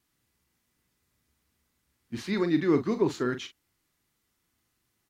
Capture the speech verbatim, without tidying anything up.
You see, when you do a Google search,